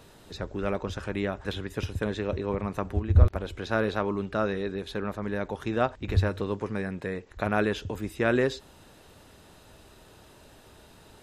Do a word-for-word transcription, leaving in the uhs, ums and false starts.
Se acuda a la Consejería de Servicios Sociales y Gobernanza Pública para expresar esa voluntad de, de ser una familia de acogida y que sea todo pues mediante canales oficiales.